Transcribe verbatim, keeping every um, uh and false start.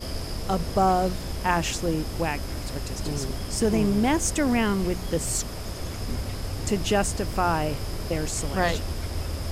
above Ashley Wagner's artistic school. Mm. So they mm. messed around with this to justify their selection. Right.